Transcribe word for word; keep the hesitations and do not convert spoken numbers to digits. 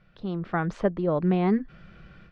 came from," said the old man.